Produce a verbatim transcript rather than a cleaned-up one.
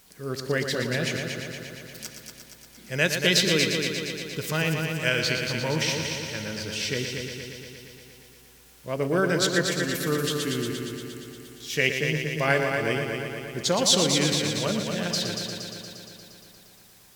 The earthquakes are measured. And that's basically defined as a commotion and as a shaking. While the word in Scripture refers to shaking violently, it's also used in one passage